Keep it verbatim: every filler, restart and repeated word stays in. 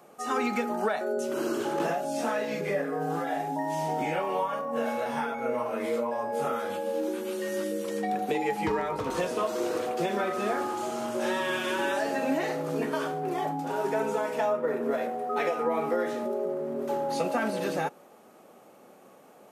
That's how you get wrecked. That's how you get wrecked. You don't want that to happen on you all the time. Maybe a few rounds of the pistol. Pin right there. Uh, it didn't hit. No, no, the gun's not calibrated right. I got the wrong version. Sometimes it just happens.